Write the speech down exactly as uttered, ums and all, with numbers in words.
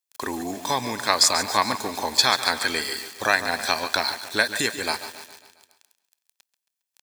กรูข้อมูลข่าวสารความมั่นคงของชาติทางทะเลรายงานข่าวอากาศและเทียบเวลา